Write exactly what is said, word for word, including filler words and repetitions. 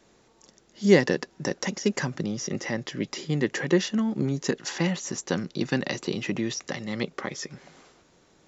he added that taxi companies intend to retain the traditional metered fare system even as they introduce dynamic pricing